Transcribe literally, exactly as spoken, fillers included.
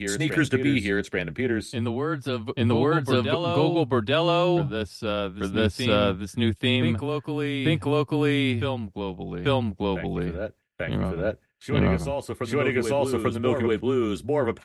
Here Sneakers to Peters. Be here. It's Brandon Peters. In the words of in the Gogol words Bordello, of Gogol Bordello, for this uh, this for this new uh, this new theme. Think locally. Think locally. Film globally. Film globally. Thank you for that. Thank you for that. Joining us also from the Joining Milky us also Blues, from the Milky Way Blues, more of a